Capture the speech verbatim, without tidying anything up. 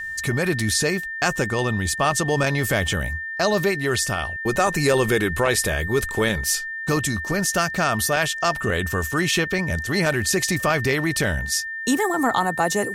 committed to safe, ethical, and responsible manufacturing. Elevate your style without the elevated price tag with Quince. Go to quince.com slash upgrade for free shipping and three sixty-five day returns. Even when we're on a budget,